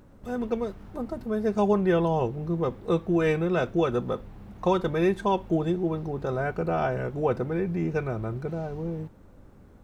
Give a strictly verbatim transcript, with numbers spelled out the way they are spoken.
ไม่มันก็ไม่มันก็จะไม่ใช่เขาคนเดียวหรอกมันคือแบบเออกูเองนั่นแหละกูอาจจะแบบเขาอาจจะไม่ได้ชอบกูที่กูเป็นกูแต่แรกก็ได้อะกูอาจจะไม่ได้ดีขนาดนั้นก็ได้เว้ย